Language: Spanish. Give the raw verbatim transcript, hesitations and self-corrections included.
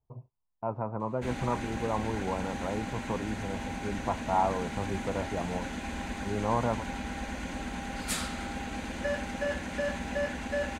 O sea, se nota que es una película muy buena, trae esos orígenes así del pasado, esas historias de amor. Y no, realmente